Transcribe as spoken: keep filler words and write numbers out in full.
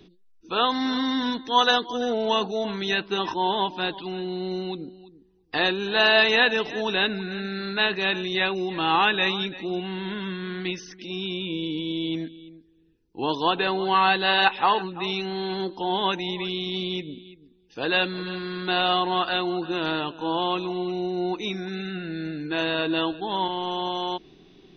فانطلقوا وهم يتخافتون ألا يدخلنها اليوم عليكم مسكين وغدوا على حرد قادرين فلما رأوها قالوا إنا لضالون